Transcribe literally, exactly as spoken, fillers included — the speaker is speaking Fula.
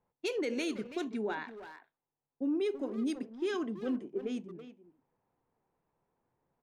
inde leydi Côte d'Ivoire ummi ko ñiɓi kewɗi gonɗi e leydi ndi